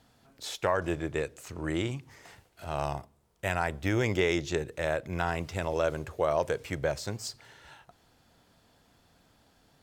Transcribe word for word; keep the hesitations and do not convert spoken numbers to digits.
Started it at three, uh, and I do engage it at nine, ten, eleven, twelve at pubescence.